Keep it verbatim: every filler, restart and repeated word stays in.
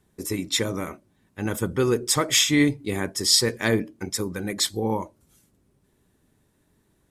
with each other, and if a bullet touched you, you had to sit out until the next war.